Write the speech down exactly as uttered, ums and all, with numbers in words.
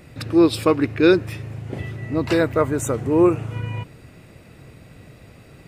Os fabricantes não tem atravessador.